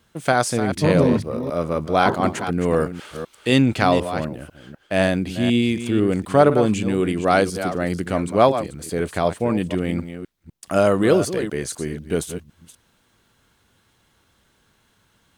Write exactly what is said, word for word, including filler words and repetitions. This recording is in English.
fascinating tale of a, of a black entrepreneur in California. And he, through incredible ingenuity, rises to the rank. He becomes wealthy in the state of California doing uh, real estate, basically. Just